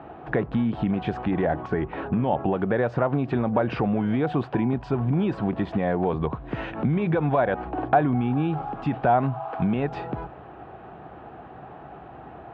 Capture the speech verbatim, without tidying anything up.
какие химические реакции, но благодаря сравнительно большому весу стремится вниз, вытесняя воздух. Мигом варят алюминий, титан, медь.